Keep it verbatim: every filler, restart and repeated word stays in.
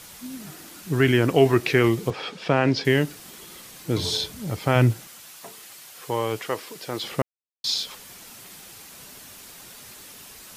really an overkill of fans here. There's a fan for transfer